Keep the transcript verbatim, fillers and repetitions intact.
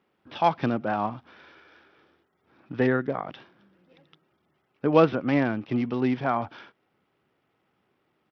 talking about their God. It wasn't, man, can you believe how